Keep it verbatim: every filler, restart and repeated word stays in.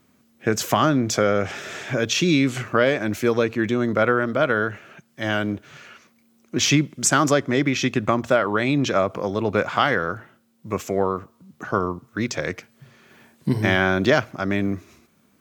it's fun to achieve, right? And feel like you're doing better and better. And she sounds like maybe she could bump that range up a little bit higher before her retake. Mm-hmm. And yeah, I mean,